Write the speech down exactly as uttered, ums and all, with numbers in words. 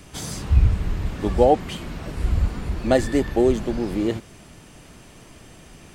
do golpe, mas depois do governo